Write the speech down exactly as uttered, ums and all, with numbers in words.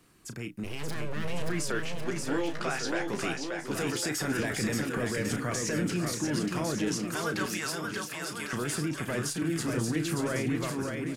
Research with world-class faculty with over six hundred academic programs across seventeen schools and colleges. Philadelphia's University provides students with a rich variety of